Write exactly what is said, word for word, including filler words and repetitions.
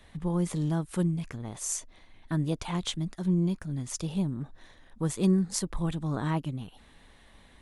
boy's love for Nicholas, and the attachment of Nicholas to him, was insupportable agony.